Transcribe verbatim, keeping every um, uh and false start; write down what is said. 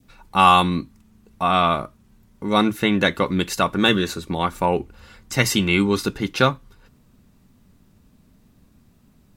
Um, uh, one thing that got mixed up, and maybe this was my fault, Tesi Niu was the pitcher.